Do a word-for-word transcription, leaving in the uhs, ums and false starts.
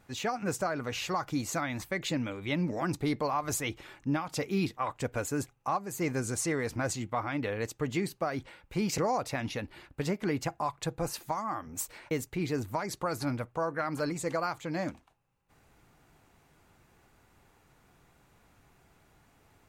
It's shot in the style of a schlocky science fiction movie and warns people, obviously, not to eat octopuses. Obviously, there's a serious message behind it. It's produced by Pete. Draw attention, particularly to octopus farms. Is Peter's Vice President of Programmes. Elisa, good afternoon.